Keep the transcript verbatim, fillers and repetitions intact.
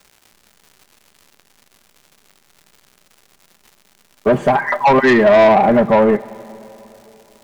بس حاجة قوية، اه حاجة قوية.